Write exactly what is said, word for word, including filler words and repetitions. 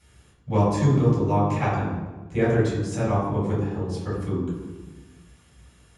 While two built a log cabin, the other two set off over the hills for food.